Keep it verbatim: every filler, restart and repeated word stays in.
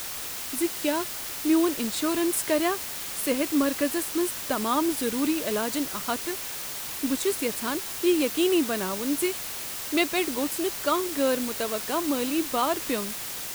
ز کیا میون انشورنس کریا صحت مرکزس مز تمام ضروری علاجن احاطہ۔ بہ چھس یژھان یہ یقینی بناون ز مےٚ پیٹھ گوٚژھ نہٕ کانٛہہ غیر متوقع مٲلی بار پیوٚن۔